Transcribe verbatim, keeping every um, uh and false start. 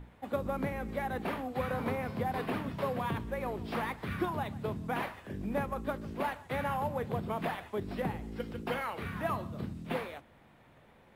Cause a man's gotta do what a man's gotta do, so I stay on track, collect the facts, never cut slack, and I always watch my back for Jack. Just a down, Delta, yeah.